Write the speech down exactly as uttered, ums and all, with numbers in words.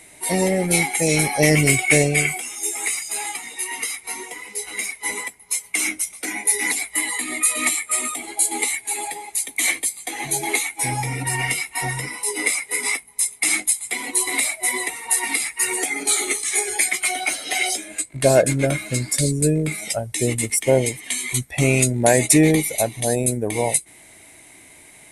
Anything, anything. Got nothing to lose, I've been exposed. I'm paying my dues, I'm playing the role.